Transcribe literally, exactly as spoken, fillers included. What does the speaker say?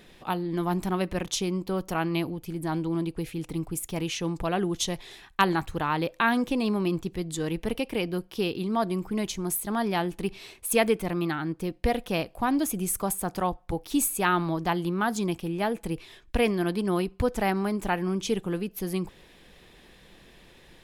al novantanove per cento, tranne utilizzando uno di quei filtri in cui schiarisce un po' la luce, al naturale, anche nei momenti peggiori, perché credo che il modo in cui noi ci mostriamo agli altri sia determinante, perché quando si discosta troppo chi siamo dall'immagine che gli altri prendono di noi, potremmo entrare in un circolo vizioso in cui